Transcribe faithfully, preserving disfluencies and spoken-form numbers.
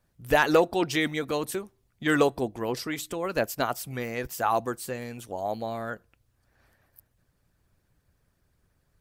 that local gym you go to, your local grocery store that's not Smith's, Albertsons, Walmart.